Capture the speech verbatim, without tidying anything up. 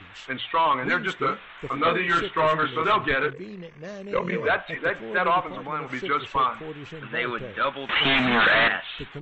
and strong, and they're just a, another year stronger, so they'll get it. They'll be, that, that, that offensive line will be just fine. They would double team your ass.